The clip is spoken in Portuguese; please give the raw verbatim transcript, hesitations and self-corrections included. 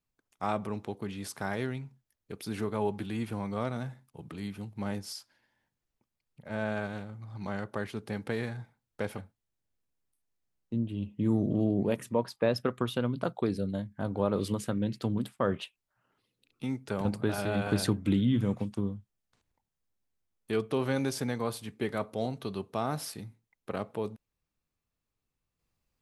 abro um pouco de Skyrim. Eu preciso jogar o Oblivion agora, né? Oblivion, mas é, a maior parte do tempo é Pathfinder. Entendi. E o, o Xbox Pass proporciona muita coisa, né? Agora os lançamentos estão muito fortes. Então, Tanto com esse, com esse é, Oblivion quanto. eu tô vendo esse negócio de pegar ponto do passe pra poder